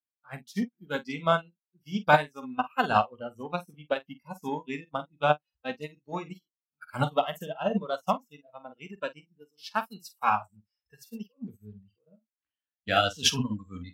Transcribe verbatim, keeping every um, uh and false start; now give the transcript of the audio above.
Ein Typ, über den man wie bei so 'nem Maler oder so, weißt du, wie bei Picasso, redet man über bei David Bowie nicht man kann auch über einzelne Alben oder Songs reden, aber man redet bei dem über so Schaffensphasen. Das finde ich ungewöhnlich, oder? Ja, es ist schon ungewöhnlich.